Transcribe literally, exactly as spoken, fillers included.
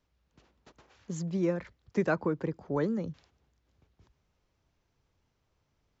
сбер ты такой прикольный